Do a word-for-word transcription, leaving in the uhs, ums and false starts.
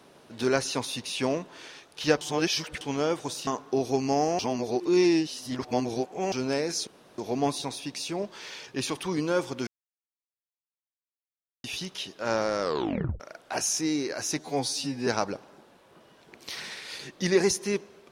de la science-fiction, qui a absorbé toute son œuvre, aussi bien au roman, genre et membre en jeunesse, roman science-fiction, et surtout une œuvre de scientifique euh, assez, assez considérable. Il est resté